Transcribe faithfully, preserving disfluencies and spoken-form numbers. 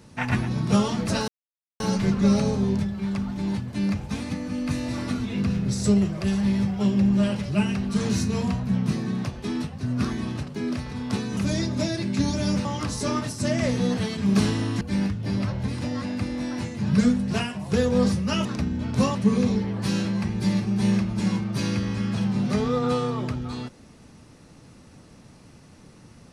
Long time ago, so many more that like to snow. Think that it could have on sunny side and looked like there was nothing but blue.